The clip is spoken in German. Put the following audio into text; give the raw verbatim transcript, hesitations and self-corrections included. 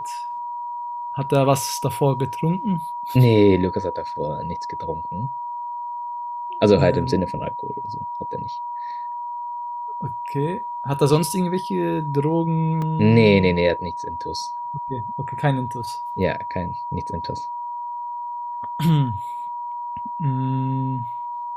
Hat er was davor getrunken? Nee, Lukas hat davor nichts getrunken. Also halt im Ähm, Sinne von Alkohol oder so. Hat er nicht. okay. Hat er sonst irgendwelche Nee, Drogen? nee, nee, er hat nichts Intus. Okay, okay, kein Intus. Ja, kein, nichts Intus. Mm,